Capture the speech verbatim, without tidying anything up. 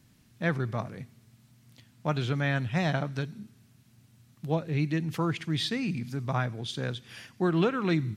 Everybody. What does a man have that what he didn't first receive, the Bible says? We're literally